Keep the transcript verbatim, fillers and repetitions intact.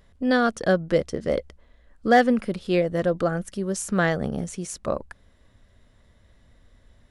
Not a bit of it. Levin could hear that Oblonsky was smiling as he spoke.